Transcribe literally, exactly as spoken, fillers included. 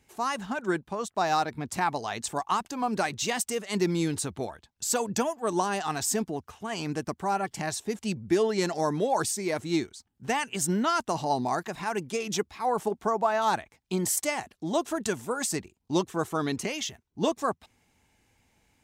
five hundred postbiotic metabolites for optimum digestive and immune support. So don't rely on a simple claim that the product has fifty billion or more C F Us. That is not the hallmark of how to gauge a powerful probiotic. Instead, look for diversity, look for fermentation, look for